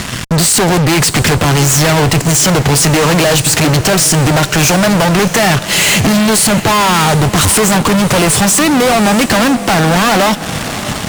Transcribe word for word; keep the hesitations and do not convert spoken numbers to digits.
de se roder, explique le Parisien aux techniciens de procéder au réglage, puisque les Beatles débarquent le jour même d'Angleterre. Ils ne sont pas de parfaits inconnus pour les Français, mais on n'en est quand même pas loin. Alors,